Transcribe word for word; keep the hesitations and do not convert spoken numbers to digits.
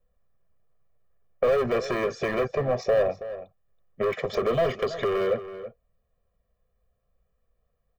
Ouais, bah, c'est c'est exactement ça. Mais je trouve ça dommage parce que